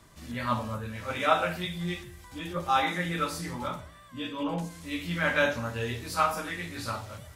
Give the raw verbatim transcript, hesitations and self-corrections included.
यहाँ बना देने। और याद रखिए कि ये ये जो आगे का ये रस्सी होगा ये दोनों एक ही में अटैच होना चाहिए, इस हाथ से लेके इस हाथ तक।